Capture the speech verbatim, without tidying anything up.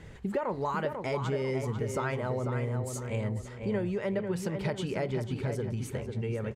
you've got a lot of edges and design elements, and you know, you end up with some catchy edges because of these things. You know, you have a